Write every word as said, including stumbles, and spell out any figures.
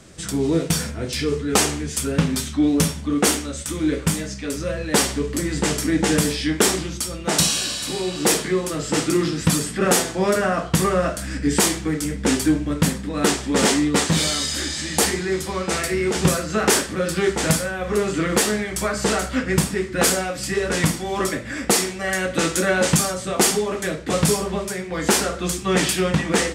Скулы отчетливыми стали скулы, в круге на стульях мне сказали, что признак притяжущий мужественно. Пол запил на содружество стран, мора, пра, и судьба непридуманный план творился. Светили фонари в глаза, прожектора в разрывных басах, инспектора в серой форме, и на этот раз нас оформят. Подорванный мой статус, но еще не время.